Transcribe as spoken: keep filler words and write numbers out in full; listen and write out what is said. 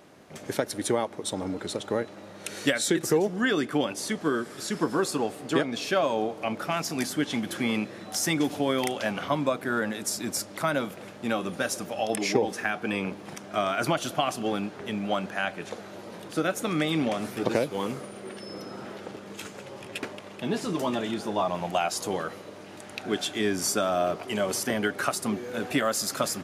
effectively two outputs on the humbuckers. That's great. Yeah, super it's, cool. It's really cool and super super versatile. During yep. the show, I'm constantly switching between single coil and humbucker, and it's it's kind of, you know, the best of all the sure. worlds happening uh, as much as possible in in one package. So that's the main one for okay. this one. And this is the one that I used a lot on the last tour, which is uh, you know, a standard custom uh, P R S's custom